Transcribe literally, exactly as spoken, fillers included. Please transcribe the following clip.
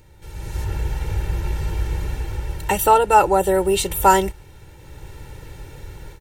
I thought about whether we should find